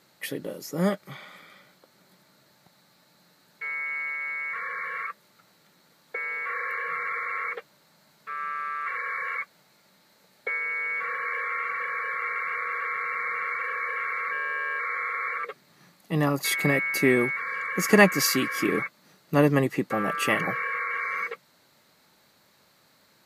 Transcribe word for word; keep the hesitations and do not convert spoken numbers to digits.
actually does that. And now let's connect to, let's connect to C Q. Not as many people on that channel.